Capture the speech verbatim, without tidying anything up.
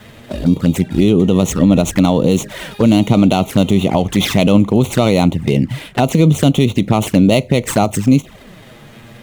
im Prinzip Öl oder was auch immer das genau ist. Und dann kann man dazu natürlich auch die Shadow und Ghost Variante wählen. Dazu gibt es natürlich die passenden Backpacks, dazu ist nicht